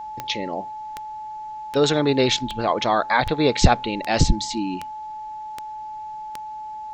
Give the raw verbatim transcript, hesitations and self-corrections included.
channel. Those are going to be nations which are actively accepting S M C